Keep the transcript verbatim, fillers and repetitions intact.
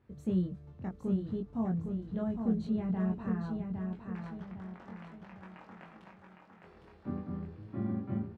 สิบสี่กับคุณพีทพลโดยคุณชยาดาภา